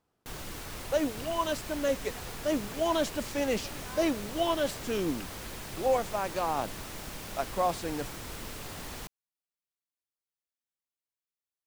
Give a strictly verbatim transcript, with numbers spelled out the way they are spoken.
They want us to make it. They want us to finish. They want us to glorify God by crossing the